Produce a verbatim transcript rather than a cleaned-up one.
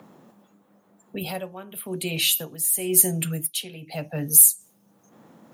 We had a wonderful dish that was seasoned with chili peppers.